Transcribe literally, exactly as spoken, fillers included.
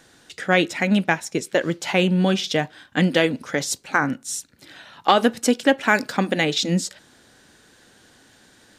to create hanging baskets that retain moisture and don't crisp plants. Are there particular plant combinations